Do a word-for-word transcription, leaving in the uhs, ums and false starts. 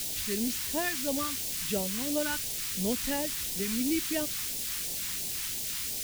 işlerimiz her zaman canlı olarak noter ve milli piyango